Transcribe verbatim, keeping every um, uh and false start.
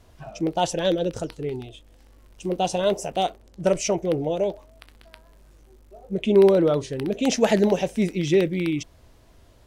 ثمنطاش عام عاد دخلت ترينيج، ثمنطاش عام تسعطاش ضربت الشامبيون د ماروك، ما كاين والو عاوتاني، ما كاينش واحد المحفز ايجابي.